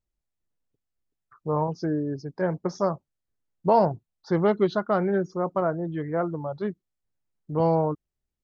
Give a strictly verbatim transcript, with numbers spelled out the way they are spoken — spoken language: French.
Donc, c'est- c'était un peu ça. Bon, c'est vrai que chaque année ne sera pas l'année du Real de Madrid. Bon,